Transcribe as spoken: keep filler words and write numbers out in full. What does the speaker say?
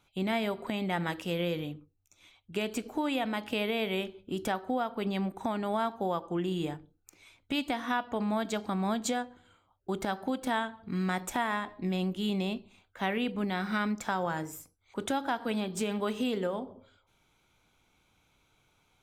inayokwenda Makerere. Geti kuu ya Makerere itakuwa kwenye mkono wako wa kulia. Pita hapo moja kwa moja, utakuta mataa mengine karibu na Ham Towers. Kutoka kwenye jengo hilo,